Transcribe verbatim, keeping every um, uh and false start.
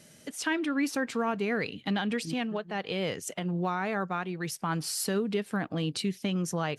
It's time to research raw dairy and understand mm-hmm. what that is and why our body responds so differently to things like